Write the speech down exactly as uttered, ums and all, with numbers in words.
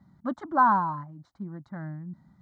"Much obliged," he returned.